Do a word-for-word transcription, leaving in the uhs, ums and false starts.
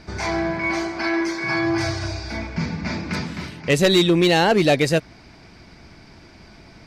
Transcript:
Es el Illumina Ávila que se